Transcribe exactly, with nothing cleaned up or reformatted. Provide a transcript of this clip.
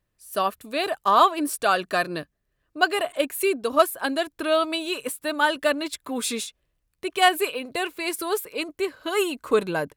Soft ware آو install کرنہٕ مگر أکسٕے دۄہس انٛدر ترٛٲو مےٚ یہ استعمال کرنٕچ کوٗشش تکیاز انٹرفیس اوس انتہٲیی كھُرۍ لد۔